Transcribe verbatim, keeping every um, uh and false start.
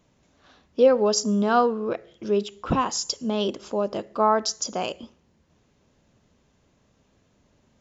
There was no re request made for the guard today.